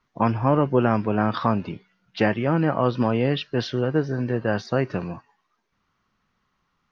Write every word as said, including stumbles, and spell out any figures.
آنها را بلند بلند خواندیم. جریان آزمایش به صورت زنده در سایت ما